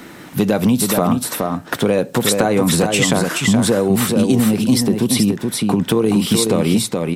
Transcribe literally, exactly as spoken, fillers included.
Wydawnictwa, Wydawnictwa które powstają które w zaciszach, zaciszach muzeów, muzeów i innych instytucji, instytucji kultury i historii, historii